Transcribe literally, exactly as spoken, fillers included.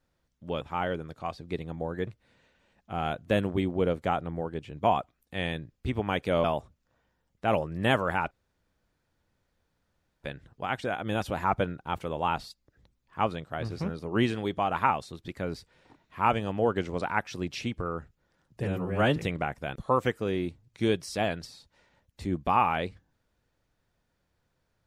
was higher than the cost of getting a mortgage, uh, then we would have gotten a mortgage and bought. And people might go, well, that'll never happen. Well, actually, I mean, that's what happened after the last housing crisis. Mm-hmm. And there's the reason we bought a house was because having a mortgage was actually cheaper than, than renting. renting back then. Perfectly good sense to buy